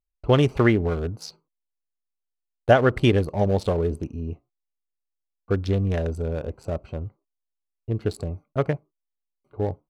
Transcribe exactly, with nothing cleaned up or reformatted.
twenty-three words. That repeat is almost always the E. Virginia is an exception. Interesting. Okay, cool.